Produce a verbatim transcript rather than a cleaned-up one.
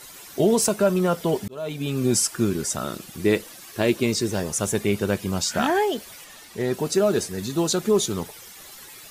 大阪港ドライビングスクールさんで体験取材をさせていただきました。はい。えー、こちらはですね、自動車教習の